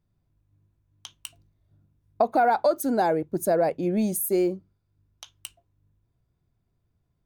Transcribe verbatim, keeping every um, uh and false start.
Ọkara otu narị pụtara iri ise.